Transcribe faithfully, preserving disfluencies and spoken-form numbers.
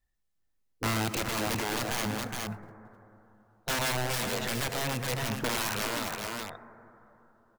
เราจะลองไปดูแล้วกันนะครับตอนนี้เดี๋ยวฉันจะต้องไปทำธุระแล้วอ่ะ